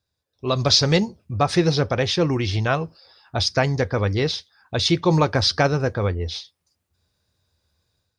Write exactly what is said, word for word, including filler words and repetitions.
L'embassament va fer desaparèixer l'original estany de Cavallers, així com la cascada de Cavallers.